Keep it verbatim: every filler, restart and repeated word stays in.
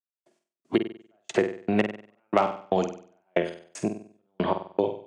و موجود اونها رو